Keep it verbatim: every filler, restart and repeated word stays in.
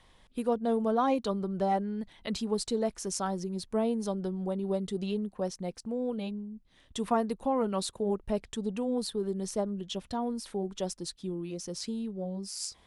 He got no more light on them then, and he was still exercising his brains on them when he went to the inquest next morning, to find the coroner's court packed to the doors with an assemblage of townsfolk just as curious as he was.